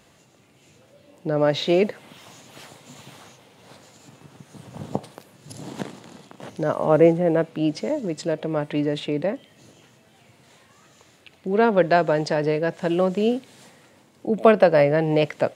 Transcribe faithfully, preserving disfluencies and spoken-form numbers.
नवा शेड ना ऑरेंज है ना पीच है, विचला टमाटरी जा शेड है। पूरा वड्डा बंच आ जाएगा, थल्लों दी ऊपर तक आएगा, नेक तक।